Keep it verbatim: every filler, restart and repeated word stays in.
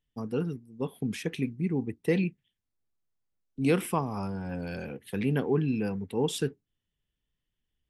معدلات التضخم بشكل كبير، وبالتالي يرفع آه، خلينا أقول متوسط